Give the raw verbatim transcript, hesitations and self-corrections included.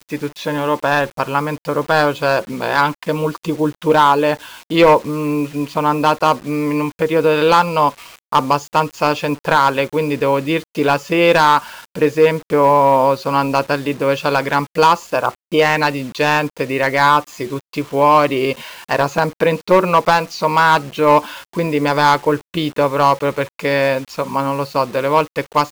istituzioni europee, il Parlamento europeo, cioè è anche multiculturale. Io mh, sono andata mh, in un periodo dell'anno abbastanza centrale, quindi devo dirti la sera per esempio sono andata lì dove c'è la Grand Place, era piena di gente, di ragazzi, tutti fuori, era sempre intorno penso maggio, quindi mi aveva colpito proprio perché insomma non lo so, delle volte qua